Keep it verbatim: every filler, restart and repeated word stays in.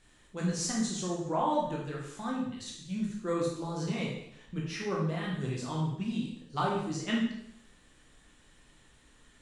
When the senses are robbed of their fineness, youth grows blasé, mature manhood is ennuyed, life is empty.